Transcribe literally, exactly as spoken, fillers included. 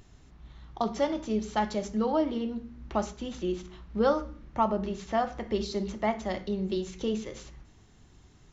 Alternatives such as lower limb prosthesis will probably serve the patient better in these cases.